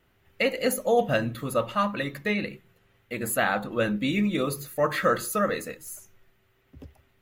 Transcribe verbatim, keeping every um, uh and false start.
It is open to the public daily, except when being used for church services.